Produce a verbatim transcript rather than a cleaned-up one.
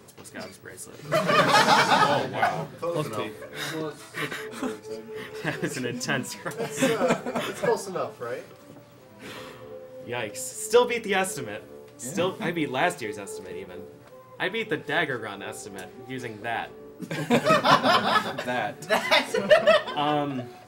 Scouts bracelet. Oh wow! Close enough. That was an intense roll. It's, uh, it's close enough, right? Yikes! Still beat the estimate. Still, yeah. I beat last year's estimate even. I beat the dagger run estimate using that. that. That. Um.